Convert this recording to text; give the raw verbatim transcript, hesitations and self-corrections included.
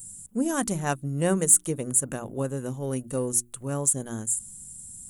We ought to have no misgivings about whether the Holy Ghost dwells in us.